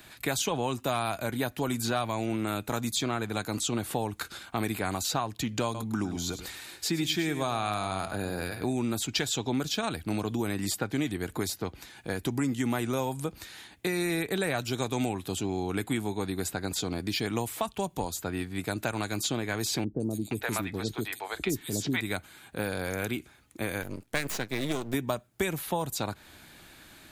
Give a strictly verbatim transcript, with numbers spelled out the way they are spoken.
che a sua volta riattualizzava un tradizionale della canzone folk americana, Salty Dog Blues. Si diceva eh, un successo commerciale, numero due negli Stati Uniti per questo eh, To Bring You My Love, e, e lei ha giocato molto sull'equivoco di questa canzone. Dice: l'ho fatto apposta di, di cantare una canzone che avesse un tema di questo, tema tipo, di questo perché tipo perché la critica eh, ri, eh, pensa che io debba per forza